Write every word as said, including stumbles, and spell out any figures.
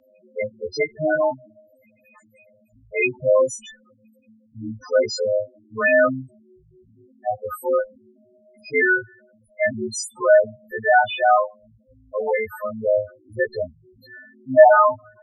Again, the tape panel, A post, you place a ram at the foot here, and you spread the dash out away from the victim. Now,